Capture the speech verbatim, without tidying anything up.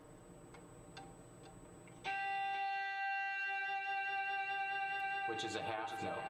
which is a half note.